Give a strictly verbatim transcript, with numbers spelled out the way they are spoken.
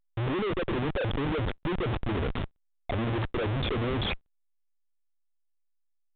Ele apresenta as coisas explicas. Amigos tradicionais.